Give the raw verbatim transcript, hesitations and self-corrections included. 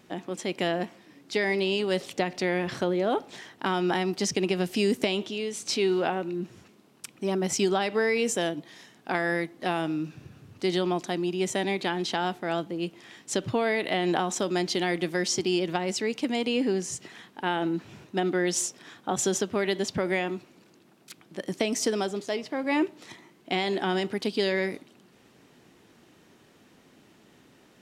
We'll take a journey with Doctor Khalil. Um, I'm just going to give a few thank yous to um, the M S U libraries and our um, Digital Multimedia Center, John Shaw, for all the support, and also mention our Diversity Advisory Committee, whose um, members also supported this program. The, thanks to the Muslim Studies program, and um, in particular,